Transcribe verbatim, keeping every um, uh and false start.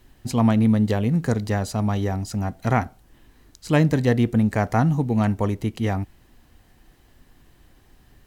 selama ini menjalin kerjasama yang sangat erat. Selain terjadi peningkatan hubungan politik yang